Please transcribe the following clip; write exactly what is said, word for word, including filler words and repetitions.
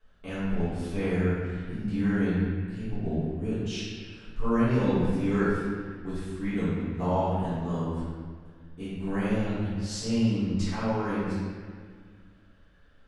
Ample, fair, enduring, capable, rich, perennial with the earth, with freedom, law, and love. A grand, sane, towering